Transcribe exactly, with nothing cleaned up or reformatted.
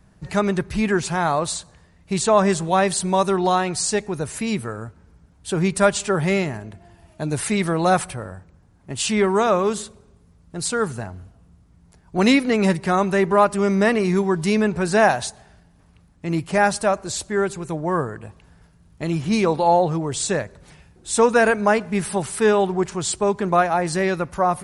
come into Peter's house, he saw his wife's mother lying sick with a fever, so he touched her hand, and the fever left her, and she arose and served them. When evening had come, they brought to him many who were demon-possessed, and he cast out the spirits with a word, and he healed all who were sick, so that it might be fulfilled which was spoken by Isaiah the prophet,